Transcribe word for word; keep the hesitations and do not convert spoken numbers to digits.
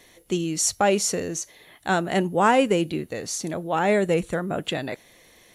these spices um, and why they do this. You know, why are they thermogenic?